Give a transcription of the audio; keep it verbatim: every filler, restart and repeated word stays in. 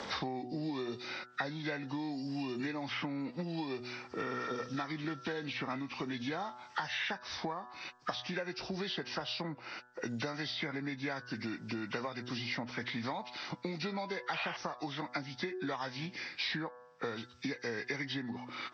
ou euh, Anne Hidalgo ou euh, Mélenchon ou euh, euh, Marine Le Pen sur un autre média, à chaque fois, parce qu'il avait trouvé cette façon d'investir les médias que de, de, d'avoir des positions très clivantes, on demandait à chaque fois aux gens invités leur avis sur euh, euh, Éric Zemmour.